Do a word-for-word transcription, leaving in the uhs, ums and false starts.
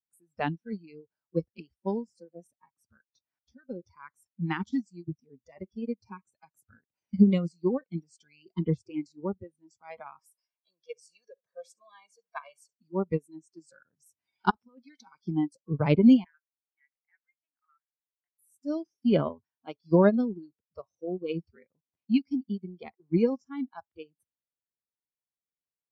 is done for you with a full-service expert. TurboTax matches you with your dedicated tax expert who knows your industry, understands your business write-offs, and gives you the personalized advice your business deserves. Upload your documents right in the app and everything on, and still feel like you're in the loop the whole way through. You can even get real-time updates